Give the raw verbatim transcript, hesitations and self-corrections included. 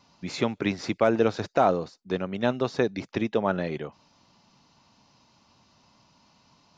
visión principal de los estados, denominándose Distrito Maneiro.